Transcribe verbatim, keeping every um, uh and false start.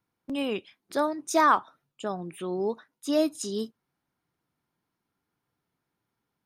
女、宗教、种族、阶级